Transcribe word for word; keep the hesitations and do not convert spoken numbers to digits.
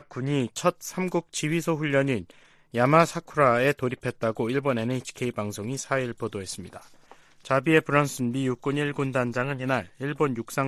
군이 첫 삼국 지휘소 훈련인 야마사쿠라에 돌입했다고 일본 엔에이치케이 방송이 사 일 보도했습니다. 자비에 브런슨 미 육군 일 군 단장은 이날 일본 육상